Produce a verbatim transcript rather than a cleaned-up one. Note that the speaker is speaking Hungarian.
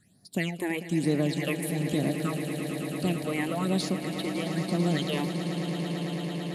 Szerintem egy tíz éves gyerek szintjére kap. Tempóján olvasok, úgyhogy én nekem van egy olyan